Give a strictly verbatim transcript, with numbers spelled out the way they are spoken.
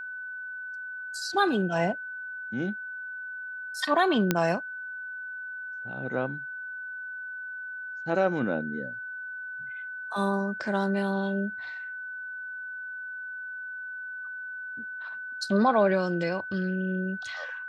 사람인가요? 응? 사람인가요? 사람? 사람은 아니야. 어, 그러면 정말 어려운데요. 음,